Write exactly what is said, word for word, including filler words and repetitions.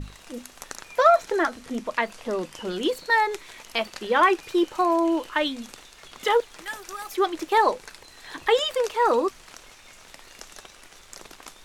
Vast amounts of people. I've killed policemen, F B I people. I don't know who else you want me to kill. I even killed